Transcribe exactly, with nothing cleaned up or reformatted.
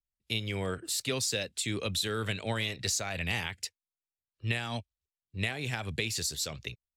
in your skill set to observe and orient, decide, and act. Now, now you have a basis of something.